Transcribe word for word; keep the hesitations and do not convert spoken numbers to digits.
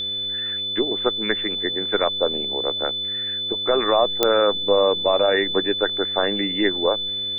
जो उस वक्त मिसिंग थे, जिनसे राब्ता नहीं हो रहा था। तो कल रात बारह एक बजे तक फिर फाइनली ये हुआ